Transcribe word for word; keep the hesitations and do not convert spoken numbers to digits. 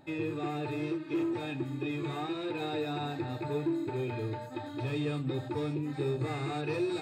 వారికి తండ్రి వారాయన పుత్రులు జయము పొందు వారెల్ల